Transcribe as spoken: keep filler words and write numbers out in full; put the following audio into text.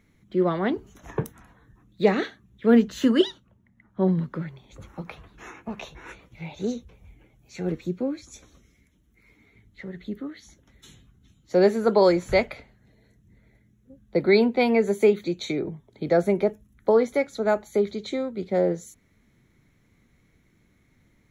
Do you want one? Yeah? You want a chewy? Oh my goodness. Okay. Okay. You ready? Show the peoples. Show the peoples. So this is a bully stick. The green thing is a safety chew. He doesn't get bully sticks without the safety chew because